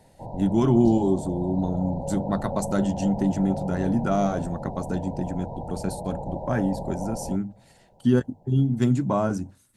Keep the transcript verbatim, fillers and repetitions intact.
rigoroso, uma, uma capacidade de entendimento da realidade, uma capacidade de entendimento do processo histórico do país, coisas assim, que aí vem, vem de base.